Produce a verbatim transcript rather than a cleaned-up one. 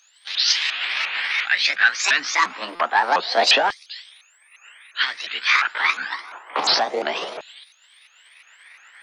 I should have said something, but I was so sure. How did it happen? Suddenly.